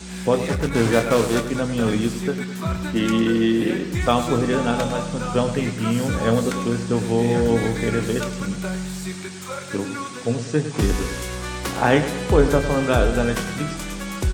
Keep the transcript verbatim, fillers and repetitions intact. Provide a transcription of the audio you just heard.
Pode ter certeza, já salvei aqui na minha lista e tá uma correria nada, mas quando tiver um tempinho é uma das coisas que eu vou, vou querer ver sim. Eu, com certeza. Aí, pô, a gente tá falando da, da Netflix.